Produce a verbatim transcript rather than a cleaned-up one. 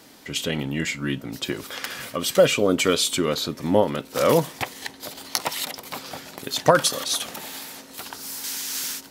interesting, and you should read them too. Of special interest to us at the moment, though, is Parts List.